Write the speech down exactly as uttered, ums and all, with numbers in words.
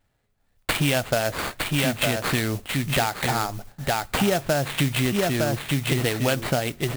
T F S Jiu-Jitsu dot com. T F S Jiu-Jitsu is a website is